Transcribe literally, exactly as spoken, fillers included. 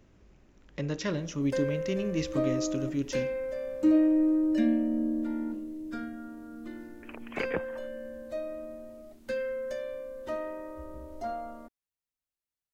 And the challenge will be to maintaining this progress to the future.